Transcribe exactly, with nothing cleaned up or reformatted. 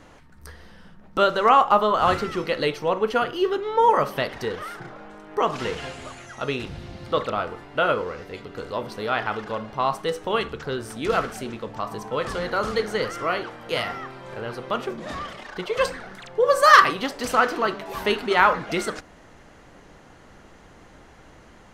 But there are other items you'll get later on which are even more effective. Probably. I mean, not that I would know or anything, because obviously I haven't gone past this point, because you haven't seen me go past this point, so it doesn't exist, right? Yeah. And there's a bunch of... Did you just... What was that? You just decided to, like, fake me out and disappear?